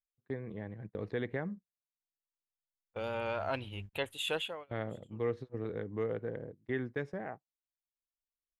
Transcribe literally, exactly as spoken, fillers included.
ممكن يعني انت قلت لي كام؟ آه انهي كارت الشاشة ولا آه البروسيسور؟ بروسيسور آه، بر- جيل تاسع.